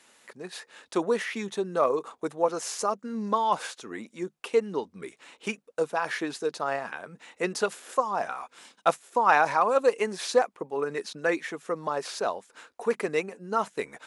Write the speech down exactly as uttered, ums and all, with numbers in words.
to wish you to know with what a sudden mastery you kindled me, heap of ashes that I am, into fire, a fire, however inseparable in its nature from myself, quickening nothing,